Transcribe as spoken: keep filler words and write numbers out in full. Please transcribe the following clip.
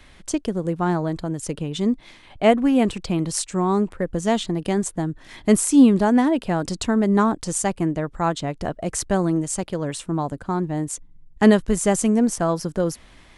particularly violent on this occasion, Edwy entertained a strong prepossession against them, and seemed on that account determined not to second their project of expelling the seculars from all the convents, and of possessing themselves of those